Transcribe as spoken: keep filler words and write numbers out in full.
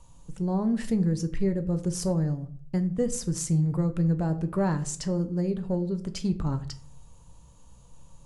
with long fingers appeared above the soil, and this was seen groping about the grass till it laid hold of the teapot.